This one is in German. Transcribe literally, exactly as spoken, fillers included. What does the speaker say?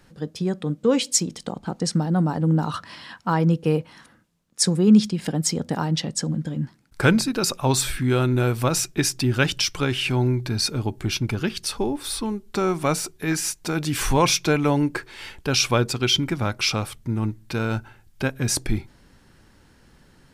interpretiert und durchzieht. Dort hat es meiner Meinung nach einige zu wenig differenzierte Einschätzungen drin. Können Sie das ausführen? Was ist die Rechtsprechung des Europäischen Gerichtshofs und was ist die Vorstellung der schweizerischen Gewerkschaften und der S P?